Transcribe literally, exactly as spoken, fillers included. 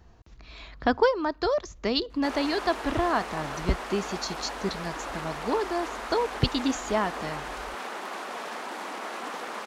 Какой мотор стоит на Toyota Prado две тысячи четырнадцатого года сто пятидесятая?